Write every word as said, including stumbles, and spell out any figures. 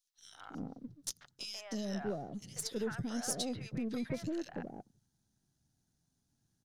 Um, and, and uh, it is, it is time for us to be prepared for that.